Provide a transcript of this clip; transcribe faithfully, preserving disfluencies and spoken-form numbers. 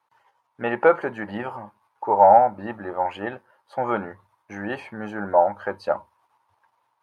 Mais les peuples du livre, Coran, Bible, Évangiles, sont venus, juifs, musulmans, chrétiens.